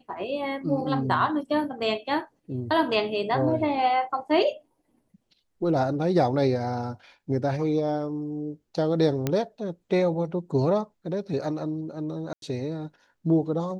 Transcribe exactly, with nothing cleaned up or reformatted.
phải Ừ, mua ừ, lông đỏ nữa chứ, lông đèn chứ, ừ. có lông đèn thì nó mới Rồi. ra không khí. Với lại anh thấy dạo này à, người ta hay à, cho cái đèn led treo vào chỗ cửa đó, cái đấy thì anh anh anh, anh sẽ mua cái đó.